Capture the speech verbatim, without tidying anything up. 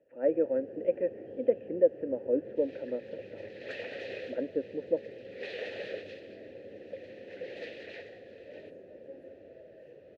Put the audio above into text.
freigeräumten Ecke in der Kinderzimmer-Holzwurmkammer verstaut. Manches muss noch...